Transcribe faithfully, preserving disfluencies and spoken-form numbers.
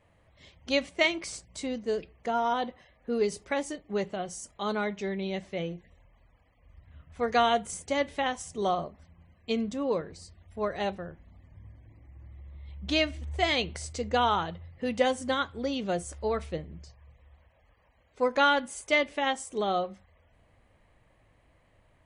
Give thanks to the God who is present with us on our journey of faith. For God's steadfast love endures forever. Give thanks to God who does not leave us orphaned. For God's steadfast love